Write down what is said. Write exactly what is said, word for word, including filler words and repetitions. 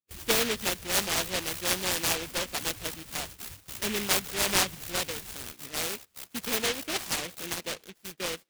staying with my grandma, where my grandma and I were both at my cousin's house. And then my grandma's brother came, right? He came over to the house, and we, go, we go